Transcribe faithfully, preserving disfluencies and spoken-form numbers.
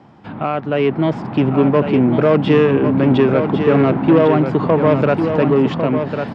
A dla jednostki w Głębokim Brodzie będzie zakupiona piła łańcuchowa z racji tego, iż tam